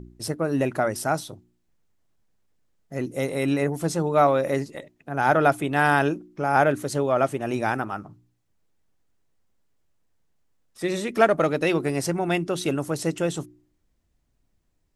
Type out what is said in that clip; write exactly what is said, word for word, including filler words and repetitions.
Ese con el del cabezazo. Él, él, él, él fuese jugado, él- eh, claro, la final, claro, él fuese jugado la final y gana, mano. Sí, sí, sí, claro, pero que te digo que en ese momento, si él no fuese hecho eso,